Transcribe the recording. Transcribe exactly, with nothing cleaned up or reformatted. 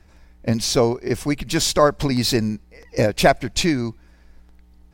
And so if we could just start, please, in uh, chapter two,